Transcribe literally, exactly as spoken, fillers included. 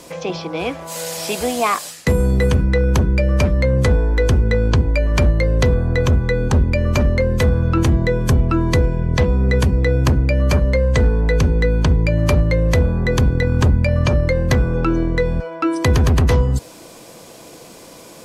스테이션은 시부야.